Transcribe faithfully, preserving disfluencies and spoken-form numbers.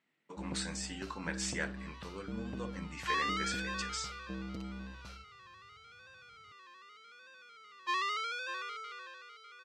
como sencillo comercial en todo el mundo en diferentes fechas.